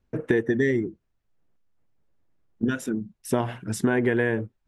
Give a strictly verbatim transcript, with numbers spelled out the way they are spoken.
ت- تضايق مثلا، صح، اسماء جلال.